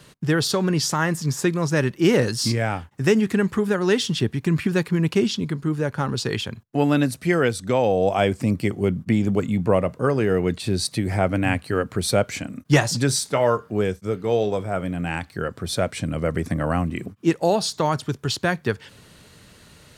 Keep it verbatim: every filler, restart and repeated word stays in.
there are so many signs and signals that it is, yeah. then you can improve that relationship. You can improve that communication. You can improve that conversation. Well, in its purest goal, I think it would be what you brought up earlier, which is to have an accurate perception. Yes. Just start with the goal of having an accurate perception of everything around you. It all starts with perspective.